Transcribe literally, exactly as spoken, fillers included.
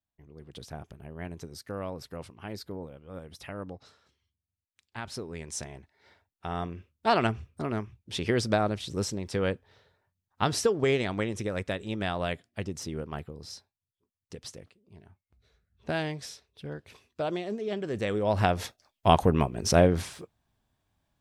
I can't believe what just happened. I ran into this girl, this girl from high school. It, it was terrible. Absolutely insane. Um, I don't know. I don't know if she hears about it, if she's listening to it. I'm still waiting. I'm waiting to get like that email. Like, I did see you at Michael's dipstick, you know, thanks, jerk. But I mean, in the end of the day, we all have awkward moments. I've,